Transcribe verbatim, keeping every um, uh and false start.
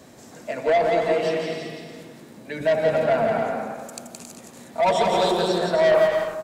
and wealthy nations knew nothing about it. I also believe this in our